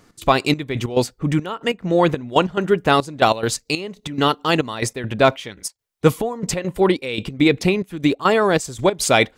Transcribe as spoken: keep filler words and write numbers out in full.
by individuals who do not make more than one hundred thousand dollars and do not itemize their deductions. The Form ten forty A can be obtained through the I R S's website